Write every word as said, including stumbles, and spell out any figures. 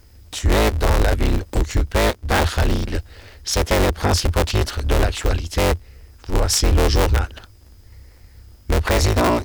tué dans la ville occupée d'Al-Khalil. C'était les principaux titres de l'actualité. Voici le journal. Le président